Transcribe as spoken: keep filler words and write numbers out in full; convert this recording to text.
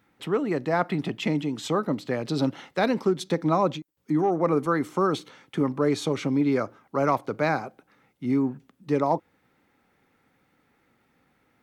It's really adapting to changing circumstances, and that includes technology. You were one of the very first to embrace social media right off the bat. You did all